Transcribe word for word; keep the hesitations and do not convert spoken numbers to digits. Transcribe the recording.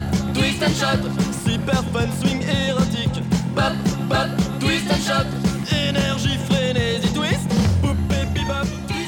twist and shot, super fun, swing érotique. Pop, pop, twist and shot, énergie, frénésie, twist. Poupée, bebop, twist.